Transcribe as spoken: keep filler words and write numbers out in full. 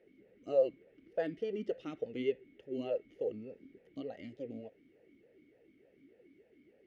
เออแฟนพี่นี่จะพาผมไปทัวร์สวนตอนไหนกี่โมงอะ